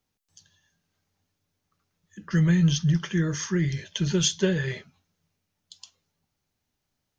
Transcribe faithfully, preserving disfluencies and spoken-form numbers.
It remains nuclear free to this day.